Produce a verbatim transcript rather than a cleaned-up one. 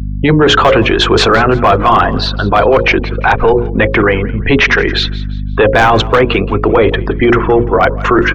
Numerous cottages were surrounded by vines and by orchards of apple, nectarine, and peach trees, their boughs breaking with the weight of the beautiful, ripe fruit.